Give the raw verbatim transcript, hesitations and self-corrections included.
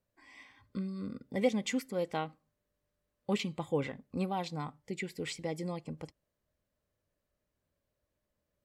Наверное, чувство это очень похоже. Неважно, ты чувствуешь себя одиноким,